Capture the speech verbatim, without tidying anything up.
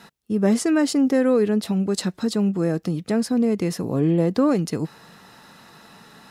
이 말씀하신 대로 이런 정부, 좌파 정부의 어떤 입장 선회에 대해서 원래도 이제